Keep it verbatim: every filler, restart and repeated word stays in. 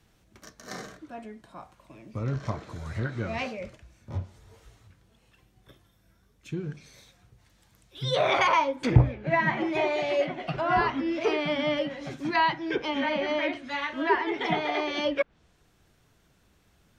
Buttered popcorn. Buttered popcorn. Here it goes. Right here. Chew it. Yes! Rotten egg! Rotten egg! Rotten egg! Rotten egg!